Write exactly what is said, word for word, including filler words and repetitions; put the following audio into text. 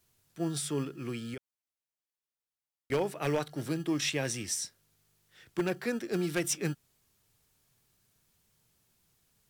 răspunsul lui Iov. Iov a luat cuvântul și a zis: până când îmi veți